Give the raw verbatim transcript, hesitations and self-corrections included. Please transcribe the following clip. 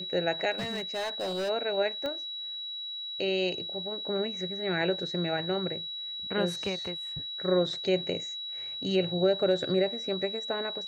Entonces, la carne Ajá. mechada con huevos revueltos. Eh, ¿cómo, cómo me dijiste que se llamaba el otro? Se me va el nombre. Los Rosquetes. rosquetes. Y el jugo de corozo. Mira que siempre que estaba en la costa